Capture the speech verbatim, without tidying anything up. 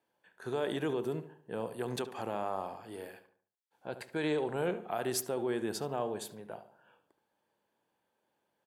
그가 이르거든 영접하라. 예. 아, 특별히 오늘 아리스다고에 대해서 나오고 있습니다.